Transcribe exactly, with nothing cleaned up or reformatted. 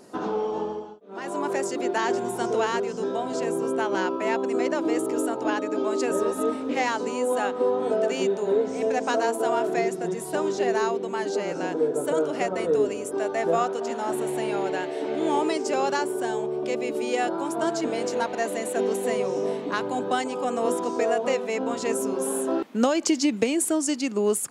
Mais uma festividade no Santuário do Bom Jesus da Lapa. É a primeira vez que o Santuário do Bom Jesus realiza um trido em preparação à festa de São Geraldo Magela, santo redentorista, devoto de Nossa Senhora, um homem de oração que vivia constantemente na presença do Senhor. Acompanhe conosco pela T V Bom Jesus. Noite de bênçãos e de luz.